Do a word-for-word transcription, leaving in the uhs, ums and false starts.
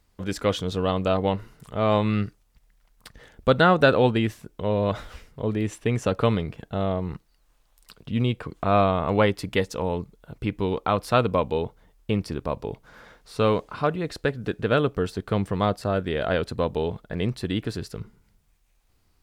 discussions around that one. Um, but now that all these uh, all these things are coming, um, you need uh, a way to get all people outside the bubble into the bubble. So how do you expect the developers to come from outside the IoT bubble and into the ecosystem?